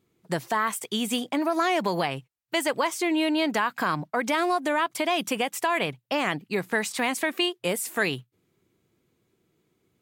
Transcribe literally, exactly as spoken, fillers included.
The fast, easy, and reliable way. Visit western union dot com or download their app today to get started. And your first transfer fee is free.